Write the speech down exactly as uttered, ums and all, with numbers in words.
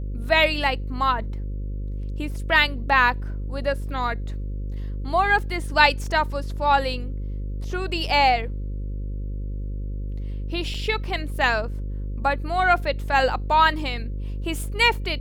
very like mud. He sprang back with a snort. More of this white stuff was falling through the air. He shook himself, but more of it fell upon him. He sniffed it